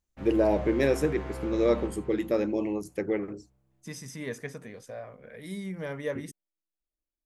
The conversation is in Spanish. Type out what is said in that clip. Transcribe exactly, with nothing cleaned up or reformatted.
de la primera serie, pues cuando andaba con su colita de mono, no sé si te acuerdas. Sí, sí, sí, es que eso te digo, o sea, ahí me había visto.